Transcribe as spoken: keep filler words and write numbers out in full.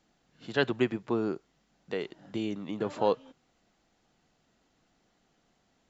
he try to blame people that they in the fault